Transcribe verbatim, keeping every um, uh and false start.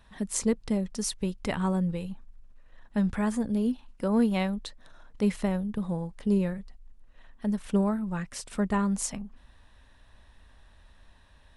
had slipped out to speak to Allenby, and presently, going out, they found the hall cleared, and the floor waxed for dancing.